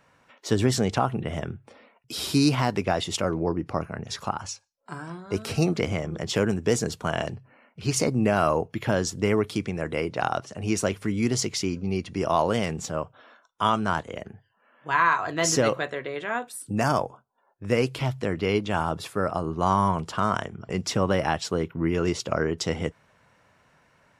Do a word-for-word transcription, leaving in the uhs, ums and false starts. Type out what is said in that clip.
So I was recently talking to him. He had the guys who started Warby Parker in his class. Oh. They came to him and showed him the business plan. He said no because they were keeping their day jobs. And he's like, for you to succeed, you need to be all in. So I'm not in. Wow. And then did so, they quit their day jobs? No. They kept their day jobs for a long time until they actually really started to hit